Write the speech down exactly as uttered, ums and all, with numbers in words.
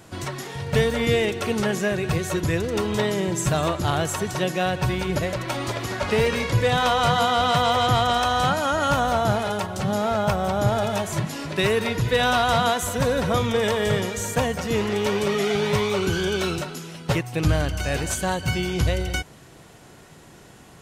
तेरी एक नजर इस दिल में सौ आस जगाती है, तेरी प्यास तेरी प्यास हमें सजनी कितना तरसाती है।